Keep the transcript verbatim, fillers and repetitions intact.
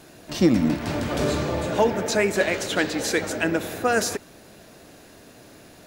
Kill you. Hold the Taser X twenty-six and the first